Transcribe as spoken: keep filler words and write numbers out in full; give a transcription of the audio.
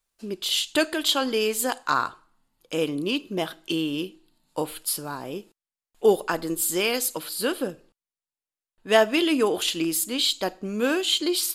Mit Stöckelscher lese a. El niet mehr e of zwei, or adens ses of süve. Wer wille jo auch schließlich, dat möglichst